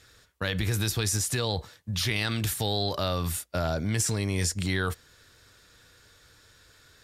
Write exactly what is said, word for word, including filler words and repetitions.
right? Because this place is still jammed full of uh, miscellaneous gear.